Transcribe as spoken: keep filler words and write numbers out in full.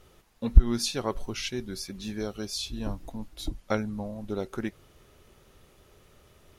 On peut aussi rapprocher de ces divers récits un conte allemand de la collection.